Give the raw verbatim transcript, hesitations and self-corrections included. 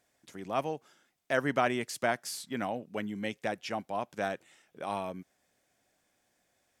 entry level. Everybody expects, you know, when you make that jump up that um,